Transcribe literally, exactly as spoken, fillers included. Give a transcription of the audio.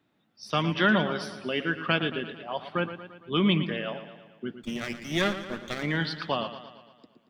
Some journalists later credited Alfred Bloomingdale with the idea for Diners Club.